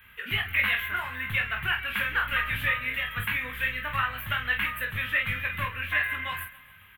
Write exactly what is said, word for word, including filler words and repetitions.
Нет, конечно, он легенда, правда же на протяжении лет восьми уже не давал остановиться движению, как добрый жест у ног.